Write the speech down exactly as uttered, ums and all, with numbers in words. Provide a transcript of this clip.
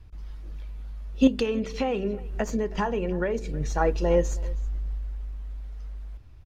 He gained fame as an Italian racing cyclist.